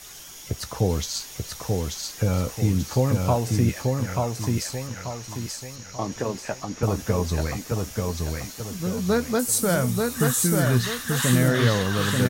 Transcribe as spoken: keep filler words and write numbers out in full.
its course, its course uh, in foreign uh, policy, in foreign policy, foreign policy, until until it goes away, until it goes away. Let, let's uh, let, let's do this scenario a little bit.